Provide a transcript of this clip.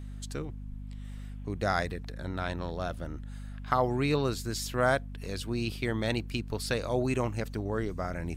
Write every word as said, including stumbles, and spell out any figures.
too, who died at nine eleven. How real is this threat? As we hear many people say, oh, we don't have to worry about anything.